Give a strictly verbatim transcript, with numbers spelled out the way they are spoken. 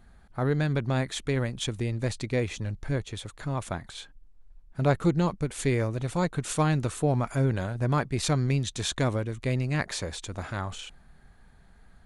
I remembered my experience of the investigation and purchase of Carfax, and I could not but feel that if I could find the former owner there might be some means discovered of gaining access to the house.